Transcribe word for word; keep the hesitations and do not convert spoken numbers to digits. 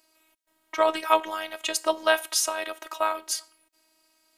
Draw the outline of just the left side of the clouds.